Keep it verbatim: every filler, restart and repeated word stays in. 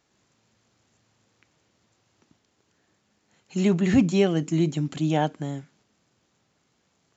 люблю делать людям приятное